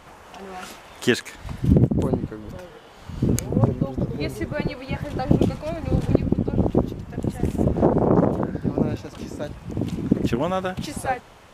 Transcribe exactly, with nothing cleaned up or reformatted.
Кешка. Пони как бы. Если бы они выехали так же, как он, у него бы у них бы тоже чуть-чуть торчать. Его надо сейчас чесать. Чего надо? Чесать.